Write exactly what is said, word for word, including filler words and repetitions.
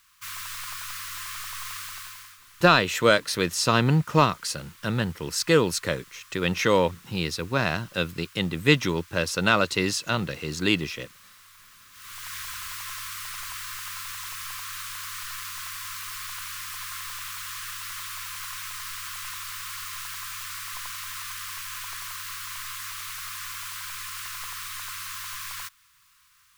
Dyche works with Simon Clarkson, a mental skills coach, to ensure he is aware of the individual personalities under his leadership.